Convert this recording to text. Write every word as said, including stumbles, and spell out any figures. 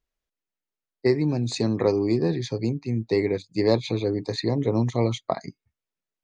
Té dimensions reduïdes i sovint integra diverses habitacions en un sol espai.